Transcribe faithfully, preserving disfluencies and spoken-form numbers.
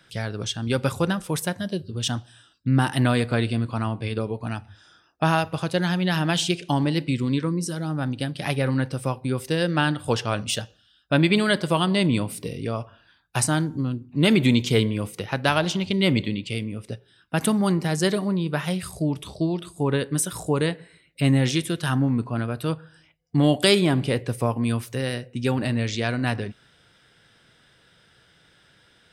کرده باشم یا به خودم فرصت نداده باشم معنای کاری که میکنم رو پیدا بکنم و به خاطر همین همش یک عامل بیرونی رو میذارم و میگم که اگر اون اتفاق بیفته من خوشحال میشم و میبینی اون اتفاقم نمیفته یا اصلا نمیدونی کی میفته. حداقلش اینه که نمیدونی کی میفته و تو منتظر اونی و هی خورد خورد خوره مثل خوره انرژی تو تموم میکنه و تو موقعی هم که اتفاق میفته دیگه اون انرژی رو نداری.